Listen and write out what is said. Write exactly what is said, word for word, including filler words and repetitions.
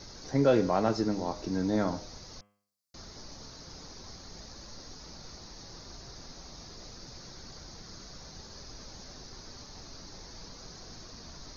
생각이 많아지는 것 같기는 해요.